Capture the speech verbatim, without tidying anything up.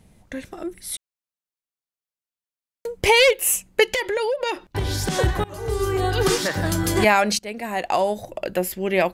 Guckt euch mal an, wie süß. Pilz mit der Blume. Ja, und ich denke halt auch, das wurde ja auch